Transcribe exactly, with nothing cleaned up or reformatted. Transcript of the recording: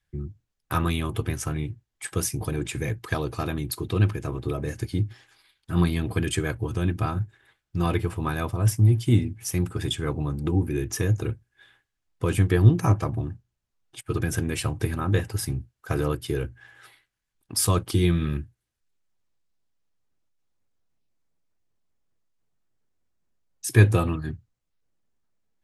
Amanhã eu tô pensando em, tipo assim, quando eu tiver, porque ela claramente escutou, né? Porque tava tudo aberto aqui. Amanhã, quando eu estiver acordando e pá, na hora que eu for malhar, eu falo assim, e aqui, sempre que você tiver alguma dúvida, etcétera, pode me perguntar, tá bom? Tipo, eu tô pensando em deixar um terreno aberto, assim, caso ela queira. Só que, hum, espetando, né?